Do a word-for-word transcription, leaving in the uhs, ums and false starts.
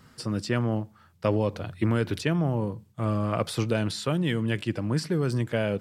на тему того-то. И мы эту тему э, обсуждаем с Соней, и у меня какие-то мысли возникают.